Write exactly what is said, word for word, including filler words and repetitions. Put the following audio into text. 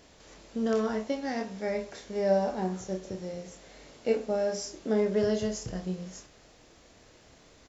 No, I think I have a very clear answer to this. It was my religious studies.